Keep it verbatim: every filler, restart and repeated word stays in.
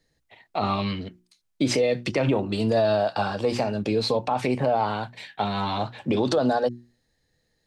嗯，一些比较有名的呃内向人，比如说巴菲特啊、啊、牛顿啊，